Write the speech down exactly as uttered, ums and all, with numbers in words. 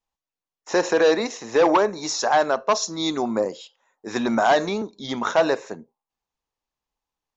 Tatrarit d awal yesɛan aṭas n yinumak d lemɛani yemxalafen.